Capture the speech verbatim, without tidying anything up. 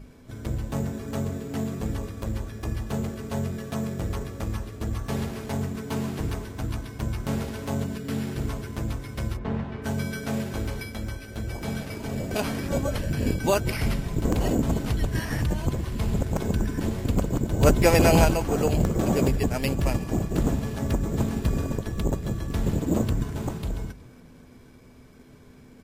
Buat Buat kami ng ano, gulong na gamitin aming pan.